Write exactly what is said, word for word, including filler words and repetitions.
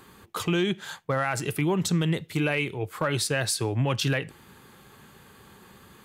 clue. Whereas if we want to manipulate or process or modulate